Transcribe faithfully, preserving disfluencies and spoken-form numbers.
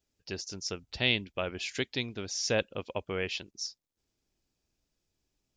distance obtained by restricting the set of operations.